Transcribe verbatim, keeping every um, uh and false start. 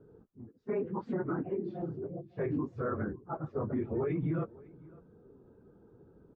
Faithful servant. Faithful servant. So beautiful. What do you